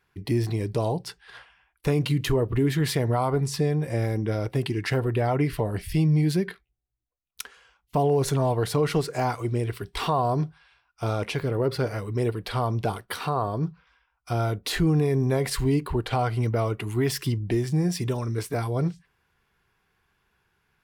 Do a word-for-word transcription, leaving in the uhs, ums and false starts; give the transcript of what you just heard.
Disney adult. Thank you to our producer, Sam Robinson, and uh, thank you to Trevor Dowdy for our theme music. Follow us on all of our socials at We Made It For Tom. Uh, check out our website at we made it for tom dot com. Uh, tune in next week. We're talking about risky business. You don't want to miss that one.